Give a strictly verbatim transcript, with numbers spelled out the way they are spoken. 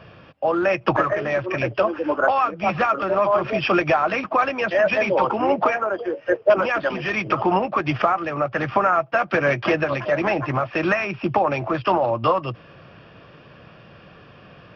ho letto quello che lei ha scritto, ho avvisato il nostro ufficio legale, il quale mi ha suggerito comunque, mi ha suggerito comunque di farle una telefonata per chiederle chiarimenti, ma se lei si pone in questo modo...